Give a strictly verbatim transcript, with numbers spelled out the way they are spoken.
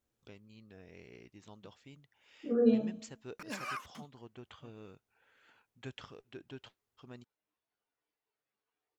dopamine et des endorphines, mais Oui. même ça peut, ça peut prendre d'autres, d'autres, de- d'autres manières.